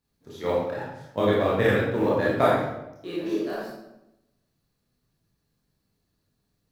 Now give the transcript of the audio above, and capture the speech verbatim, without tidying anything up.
johtaja. Oikein paljon tervetuloa teille kaikille. Kiitos.